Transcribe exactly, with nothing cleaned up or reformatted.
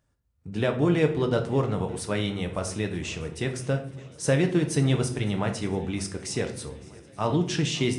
Для более плодотворного усвоения последующего текста советуется не воспринимать его близко к сердцу, а лучше счесть